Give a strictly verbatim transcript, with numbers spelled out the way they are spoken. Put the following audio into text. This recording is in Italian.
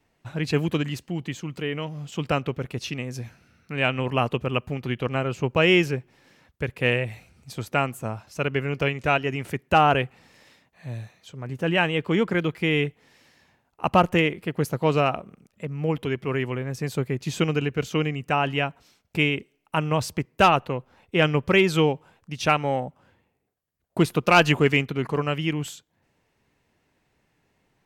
ricevuto degli sputi sul treno soltanto perché è cinese. Le hanno urlato per l'appunto di tornare al suo paese, perché in sostanza sarebbe venuta in Italia ad infettare eh, insomma gli italiani. Ecco, io credo che, a parte che questa cosa è molto deplorevole, nel senso che ci sono delle persone in Italia che hanno aspettato e hanno preso, diciamo, questo tragico evento del coronavirus